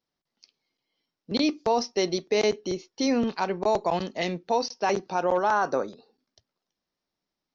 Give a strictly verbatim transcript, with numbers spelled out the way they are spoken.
Li poste ripetis tiun alvokon en postaj paroladoj.